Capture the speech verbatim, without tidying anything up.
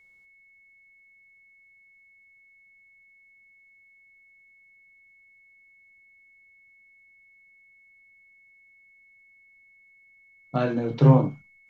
al neutrón.